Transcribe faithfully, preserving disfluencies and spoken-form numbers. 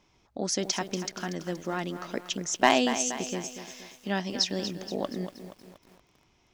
Also tap into kind of the writing coaching space, because, you know, I think it's really important